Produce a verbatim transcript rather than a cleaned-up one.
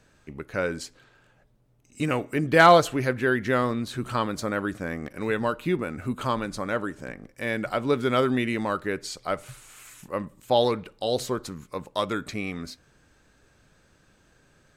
because, you know, in Dallas, we have Jerry Jones who comments on everything, and we have Mark Cuban who comments on everything. And I've lived in other media markets. I've, I've followed all sorts of, of other teams.